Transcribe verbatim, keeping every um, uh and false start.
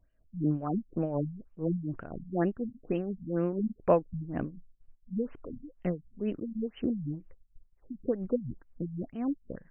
And once more Veronica went to the king's room and spoke to him, whispered as sweetly as she might. She could get no answer.